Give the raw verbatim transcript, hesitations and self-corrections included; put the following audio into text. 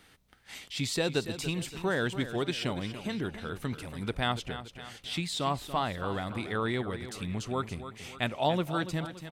She said that the team's prayers before the showing hindered her from killing the pastor. She saw fire around the area where the team was working, and all of her attempts